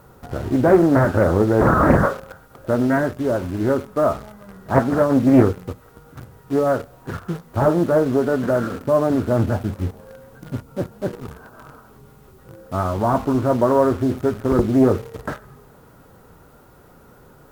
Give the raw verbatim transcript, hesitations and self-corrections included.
It doesn't matter whether sannyasi or grihastha, Akadan grihastha. You are thousand times better than so many sannyasis. Mahapurusa, bada bada shrestha grihastha.